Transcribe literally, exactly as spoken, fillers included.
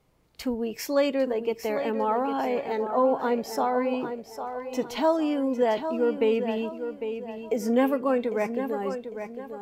Two weeks later, they get their M R I, and oh, I'm sorry to tell you that your baby is never going to recognize